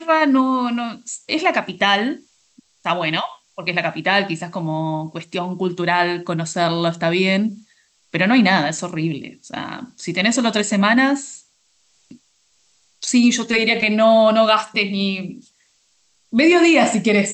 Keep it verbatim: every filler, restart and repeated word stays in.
no, no, es la capital, está bueno, porque es la capital, quizás como cuestión cultural conocerlo está bien, pero no hay nada, es horrible. O sea, si tenés solo tres semanas, sí, yo te diría que no, no gastes ni medio día si quieres.